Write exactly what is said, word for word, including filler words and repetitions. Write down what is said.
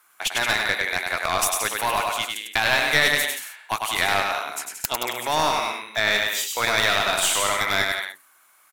És nem engedi neked azt, hogy valakit elengedj, aki elment. Amúgy van egy olyan jelenet sor, ami meg